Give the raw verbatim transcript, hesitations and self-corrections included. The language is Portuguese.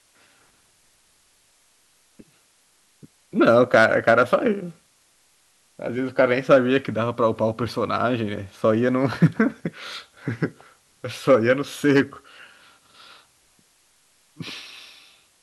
Não, o cara, o cara só ia. Às vezes o cara nem sabia que dava pra upar o personagem, né? Só ia no. Só ia no seco.